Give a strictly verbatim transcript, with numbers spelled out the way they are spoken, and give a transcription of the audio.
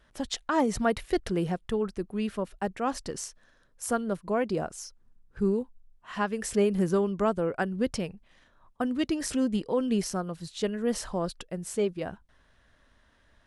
Such eyes might fitly have told the grief of Adrastus, son of Gordias, who, having slain his own brother unwitting, unwitting slew the only son of his generous host and saviour.